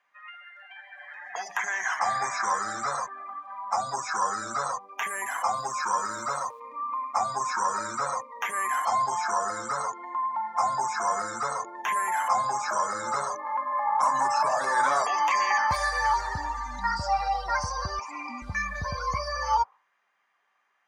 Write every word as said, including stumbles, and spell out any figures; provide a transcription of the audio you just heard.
Okay, I'ma try it out. I'ma try it out. Okay, I'ma try it out. I'ma try it out. Okay, I'ma try it out. I'ma try it out. Okay, I'ma try it out. I'ma try it out. Okay.